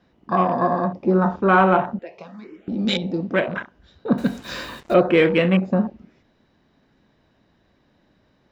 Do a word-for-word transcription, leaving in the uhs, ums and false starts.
Oh, okay lah, flour lah. That can be be made into bread lah. Okay, okay, next one.